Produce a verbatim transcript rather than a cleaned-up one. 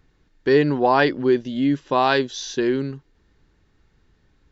Ben White with U five soon.